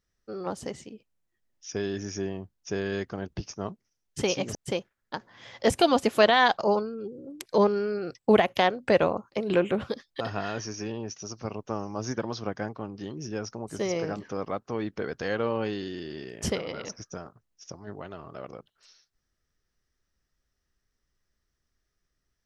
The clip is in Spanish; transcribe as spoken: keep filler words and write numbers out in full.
No sé si. Sí, sí, sí. Sí, con el Pix, ¿no? Sí, Sí. ex- sí. Ah, es como si fuera un, un huracán, pero en Lulu. Ajá, sí, sí, está súper roto. Más si tenemos huracán con Jinx, ya es como que estás Sí, pegando todo el rato y pebetero y sí. la verdad es que está, está muy bueno, la verdad.